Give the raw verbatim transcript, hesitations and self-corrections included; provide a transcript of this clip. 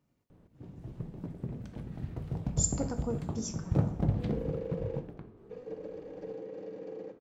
Что такое писька?